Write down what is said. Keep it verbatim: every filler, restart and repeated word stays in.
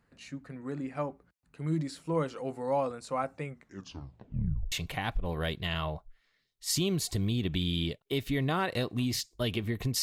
you can really help communities flourish overall. And so I think it's capital right now seems to me to be, if you're not at least like if you're considering